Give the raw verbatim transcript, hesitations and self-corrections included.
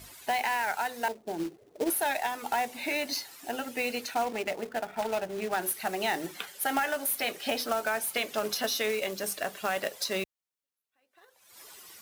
They are. I love them. Also, um, I've heard, a little birdie told me that we've got a whole lot of new ones coming in. So my little stamp catalogue I've stamped on tissue and just applied it to paper.